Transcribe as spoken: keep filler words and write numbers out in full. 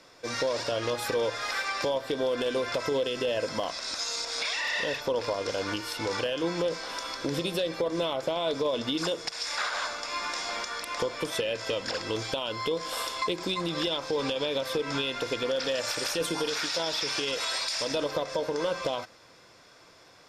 Porta il nostro Pokémon lottatore d'erba. Eccolo qua, grandissimo Breloom. Utilizza incornata Goldin otto sette, vabbè, non tanto, e quindi via con Mega Assorbimento, che dovrebbe essere sia super efficace che mandarlo K O con un attacco.